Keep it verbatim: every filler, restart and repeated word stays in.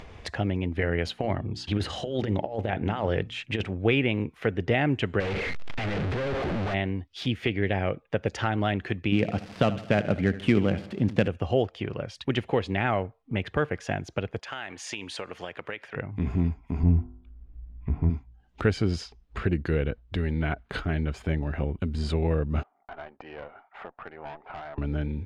coming in various forms. He was holding all that knowledge, just waiting for the dam to break, and it broke when he figured out that the timeline could be a subset of your queue list instead of the whole queue list, which of course now makes perfect sense, but at the time seemed sort of like a breakthrough. Mm-hmm, mm-hmm, mm-hmm. Chris is pretty good at doing that kind of thing where he'll absorb an idea for a pretty long time and then